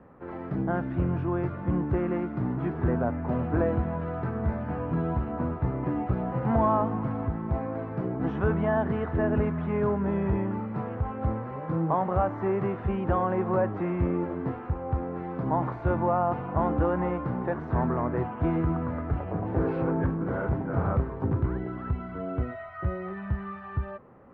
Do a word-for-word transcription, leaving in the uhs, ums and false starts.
Un film joué, une télé, du playback complet. Moi, je veux bien rire, faire les pieds au mur, embrasser des filles dans les voitures, en recevoir, en donner, faire semblant d'être gay.